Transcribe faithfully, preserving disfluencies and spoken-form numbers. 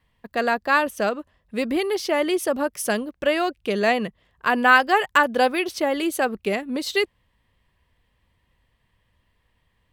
कलाकारसब विभिन्न शैलीसभक सङ्ग प्रयोग कयलनि आ नागर आ द्रविड़ शैलीसबकेँ मिश्रित